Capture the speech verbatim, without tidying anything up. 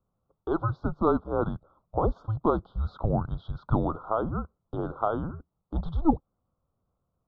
Ever since I've had it, my sleep I Q score is just going higher and higher. And did you know